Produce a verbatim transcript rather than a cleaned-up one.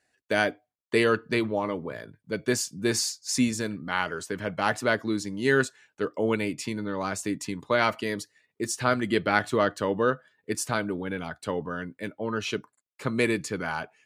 that they are they want to win, that this this season matters. They've had back-to-back losing years. They're oh and eighteen in their last eighteen playoff games. It's time to get back to October. It's time to win in October, and, and ownership committed to that.